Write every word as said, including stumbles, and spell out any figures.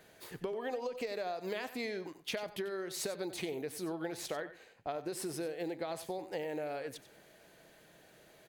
But we're going to look at uh, Matthew chapter seventeen. This is where we're going to start. Uh, this is uh, in the gospel, and uh, it's